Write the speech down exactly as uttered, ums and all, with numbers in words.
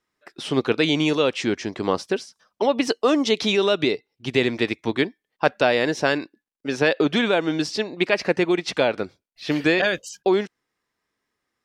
Snooker'da yeni yılı açıyor çünkü Masters. Ama biz önceki yıla bir gidelim dedik bugün. Hatta yani sen bize ödül vermemiz için birkaç kategori çıkardın. Şimdi evet. oyun